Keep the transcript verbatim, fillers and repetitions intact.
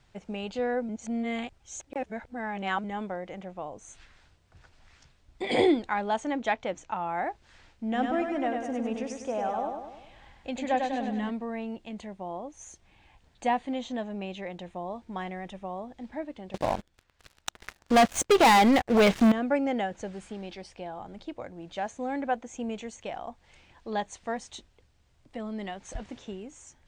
with major now numbered intervals. Our lesson objectives are numbering the notes in a major scale, introduction of numbering intervals, definition of a major interval, minor interval, and perfect interval. Let's begin with numbering the notes of the C major scale on the keyboard. We just learned about the C major scale. Let's first fill in the notes of the keys.